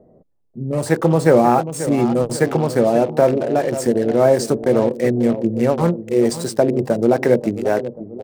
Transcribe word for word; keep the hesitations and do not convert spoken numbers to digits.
No sé cómo se va, sí, no sé cómo se va a adaptar la- la- el cerebro a esto, pero en mi opinión, esto está limitando la creatividad.